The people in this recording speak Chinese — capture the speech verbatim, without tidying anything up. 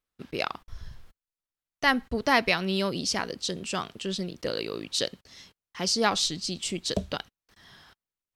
表，但不代表你有以下的症状，就是你得了忧郁症，还是要实际去诊断。